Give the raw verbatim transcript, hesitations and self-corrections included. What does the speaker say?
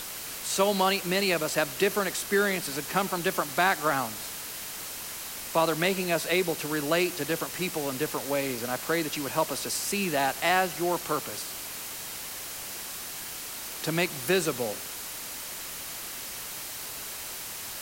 So many, many of us have different experiences and come from different backgrounds. Father, making us able to relate to different people in different ways. And I pray that you would help us to see that as your purpose, to make visible